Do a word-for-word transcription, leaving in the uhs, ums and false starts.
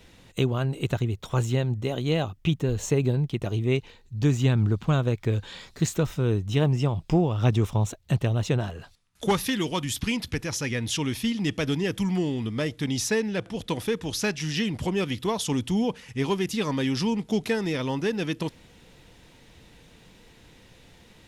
Ewan est arrivé troisième derrière Peter Sagan qui est arrivé deuxième. Le point avec Christophe Diremzian pour Radio France Internationale. Coiffer le roi du sprint, Peter Sagan, sur le fil n'est pas donné à tout le monde. Mike Tennyson l'a pourtant fait pour s'adjuger une première victoire sur le Tour et revêtir un maillot jaune qu'aucun Néerlandais n'avait tenté.